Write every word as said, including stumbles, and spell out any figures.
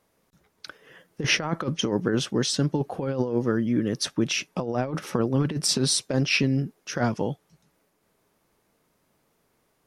The shock absorbers were simple coilover units which allowed for limited suspension travel.